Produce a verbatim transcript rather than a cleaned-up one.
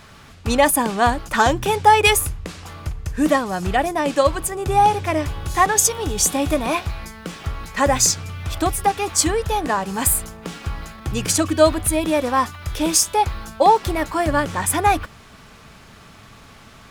皆さんは探検隊です。普段は見られない動物に出会えるから楽しみにしていてね。ただし一つだけ注意点があります。肉食動物エリアでは決して大きな声は出さない。